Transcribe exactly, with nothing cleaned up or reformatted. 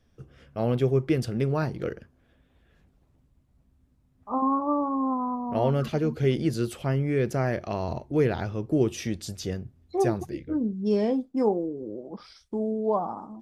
然后呢就会变成另外一个人，然后哦，呢他就可以一直穿越在啊、呃未来和过去之间这这样子的一个人。个也有书啊。